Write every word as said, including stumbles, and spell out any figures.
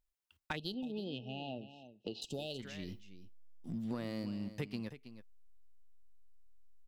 I didn't really have a strategy when picking a